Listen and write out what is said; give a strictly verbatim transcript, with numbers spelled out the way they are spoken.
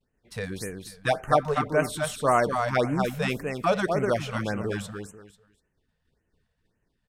that probably best describe how you think other congressional members